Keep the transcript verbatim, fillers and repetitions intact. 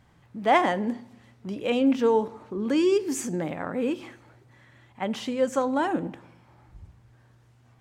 Then the angel leaves Mary, and she is alone.